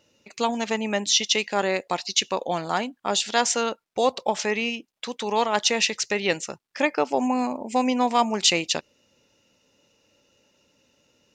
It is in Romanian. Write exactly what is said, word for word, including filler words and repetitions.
La un eveniment și cei care participă online, aș vrea să pot oferi tuturor aceeași experiență. Cred că vom, vom inova mult și aici.